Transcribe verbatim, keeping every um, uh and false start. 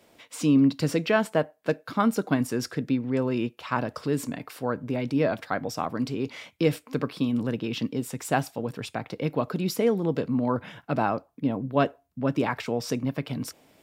seemed to suggest that the consequences could be really cataclysmic for the idea of tribal sovereignty if the Burkina litigation is successful with respect to I C W A. Could you say a little bit more about, you know, what what the actual significance